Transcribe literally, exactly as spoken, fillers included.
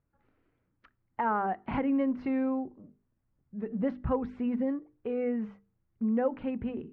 uh, heading into th- this postseason is no K P.